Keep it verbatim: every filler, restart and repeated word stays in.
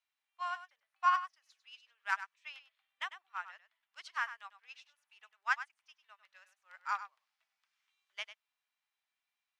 First and fastest regional rapid train, Namo Bharat, which has an operational speed of one hundred sixty kilometers per hour. Let